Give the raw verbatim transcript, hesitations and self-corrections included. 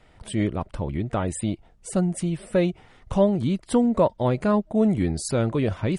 駐立陶宛大使辛茲菲抗議中國外交官員上個月喺